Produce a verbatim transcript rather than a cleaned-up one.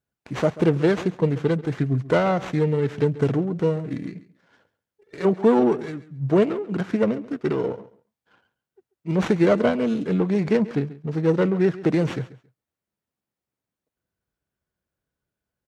quizás tres veces con diferentes dificultades, siguiendo diferentes rutas. Y es un juego eh, bueno gráficamente, pero no se queda atrás en, el, en lo que es gameplay, no se queda atrás en lo que es experiencia.